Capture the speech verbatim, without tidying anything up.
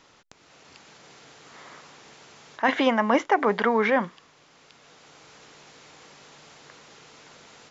афина мы с тобой дружим